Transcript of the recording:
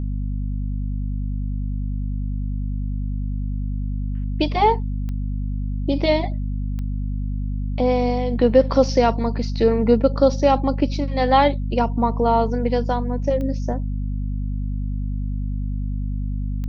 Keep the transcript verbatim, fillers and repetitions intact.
Bir de bir de eee, göbek kası yapmak istiyorum. Göbek kası yapmak için neler yapmak lazım? Biraz anlatır mısın?